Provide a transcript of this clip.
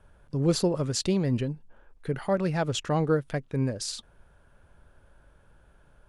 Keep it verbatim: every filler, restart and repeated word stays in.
The whistle of a steam engine could hardly have a stronger effect than this.